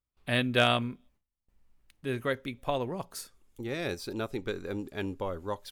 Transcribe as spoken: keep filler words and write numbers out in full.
And um, there's a great big pile of rocks. Yeah, it's nothing but, and, and by rocks